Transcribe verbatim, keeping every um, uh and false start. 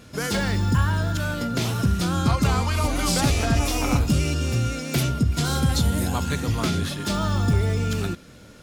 Baby. Oh, no, we don't do backpacks. My pickup line this shit.